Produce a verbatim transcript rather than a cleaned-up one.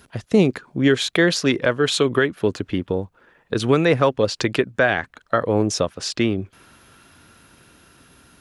I think we are scarcely ever so grateful to people as when they help us to get back our own self-esteem.